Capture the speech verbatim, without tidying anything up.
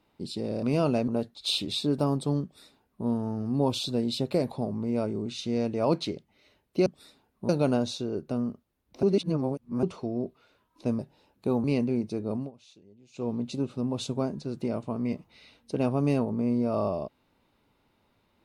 一些我们要来的启示当中，嗯，末世的一些概况，我们要有一些了解。第二，第二个呢是等基督徒怎么给我们面对这个末世，也就是说我们基督徒的末世观，这是第二方面。这两方面我们要